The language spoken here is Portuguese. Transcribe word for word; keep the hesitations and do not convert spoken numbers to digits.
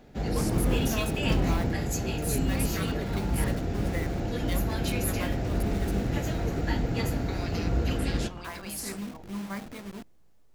Não vai ter